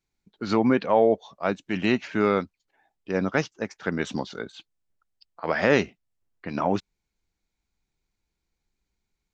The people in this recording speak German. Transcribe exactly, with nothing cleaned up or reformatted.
somit auch als Beleg für deren Rechtsextremismus ist. Aber hey, genauso